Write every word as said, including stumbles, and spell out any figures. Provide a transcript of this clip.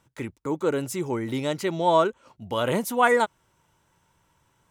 Cryptocurrency होल्डिंगांचें मोल बरेंच वाडलां.